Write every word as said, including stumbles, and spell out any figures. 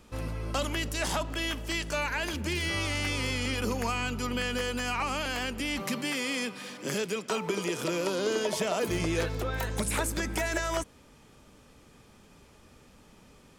رميتي حبي في قاع البير، هو عنده المال انا عندي كبير، هذا القلب اللي خرج عليا كنت حسبك انا